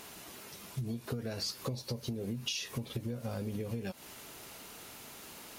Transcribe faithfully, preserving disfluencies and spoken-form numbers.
Nicolas Konstantinovitch contribua à améliorer la